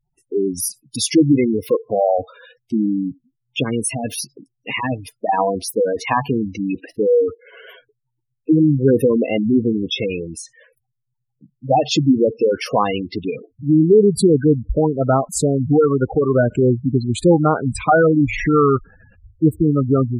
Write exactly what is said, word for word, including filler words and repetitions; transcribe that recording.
is distributing the football. The Giants have have balance. They're attacking deep. They're in rhythm and moving the chains. That should be what they're trying to do. You alluded to a good point about saying whoever the quarterback is, because we're still not entirely sure if Daniel Jones is